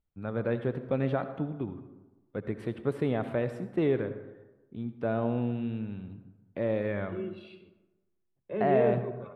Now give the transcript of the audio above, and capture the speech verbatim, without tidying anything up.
Na verdade, a gente vai ter que planejar tudo. Vai ter que ser tipo assim, a festa inteira. Então, é, Ixi, é mesmo, é, cara.